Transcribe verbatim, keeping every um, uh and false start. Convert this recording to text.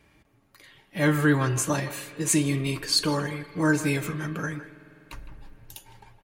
Everyone's life is a unique story worthy of remembering.